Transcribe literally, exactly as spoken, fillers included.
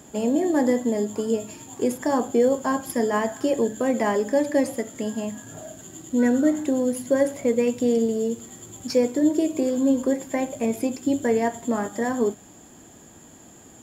में मदद मिलती है। इसका उपयोग आप सलाद के ऊपर डालकर कर सकते हैं। नंबर टू, स्वस्थ हृदय के लिए जैतून के तेल में गुड फैट एसिड की पर्याप्त मात्रा होती